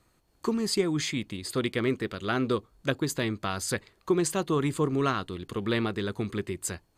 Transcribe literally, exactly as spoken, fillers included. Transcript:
Come si è usciti, storicamente parlando, da questa impasse? Come è stato riformulato il problema della completezza?